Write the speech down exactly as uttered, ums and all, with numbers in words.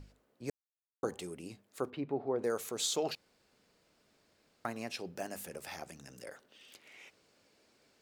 your duty for people who are there for social financial benefit of having them there.